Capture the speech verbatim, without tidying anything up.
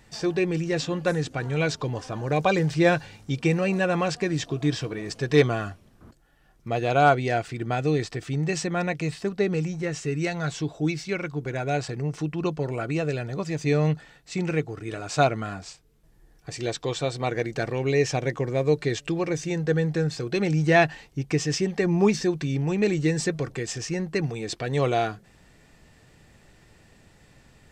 Ceuta y Melilla son tan españolas como Zamora o Palencia y que no hay nada más que discutir sobre este tema. Mayará había afirmado este fin de semana que Ceuta y Melilla serían a su juicio recuperadas en un futuro por la vía de la negociación sin recurrir a las armas. Así las cosas, Margarita Robles ha recordado que estuvo recientemente en Ceuta y Melilla y que se siente muy ceutí y muy melillense porque se siente muy española.